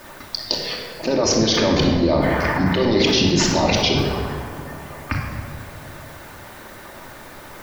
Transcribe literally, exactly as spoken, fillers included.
Teraz mieszkam w Indiach i to niech Ci wystarczy.